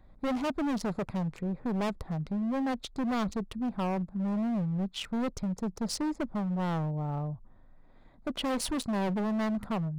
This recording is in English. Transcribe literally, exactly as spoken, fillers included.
The inhabitants of the country, who loved hunting, were much delighted to behold the manner in which we attempted to seize upon Wauwau. The chase was noble and uncommon,